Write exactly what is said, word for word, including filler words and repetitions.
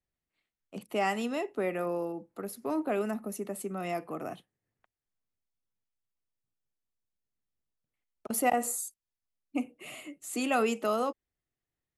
este anime, pero, pero supongo que algunas cositas sí me voy a acordar. O sea, s- sí lo vi todo,